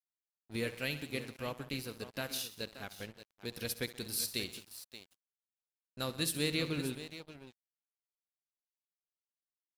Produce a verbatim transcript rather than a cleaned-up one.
We are trying to get the properties of the touch that happened with respect to the stage. Now this variable will